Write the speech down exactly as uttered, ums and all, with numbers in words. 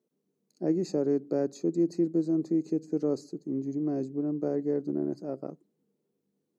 اگه شرایط بد شد یه تیر بزن توی کتف راستت، اینجوری مجبورن برگردوننت عقب.